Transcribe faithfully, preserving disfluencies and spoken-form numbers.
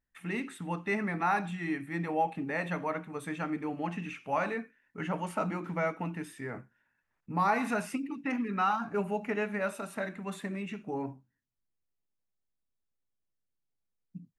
Netflix, vou terminar de ver The Walking Dead agora que você já me deu um monte de spoiler, eu já vou saber o que vai acontecer. Mas assim que eu terminar, eu vou querer ver essa série que você me indicou.